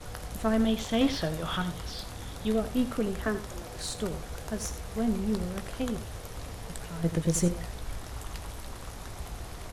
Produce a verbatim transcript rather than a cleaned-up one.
If I may say so, your highness. You are equally handsome like a stork as when you were a caliph, replied the vizier.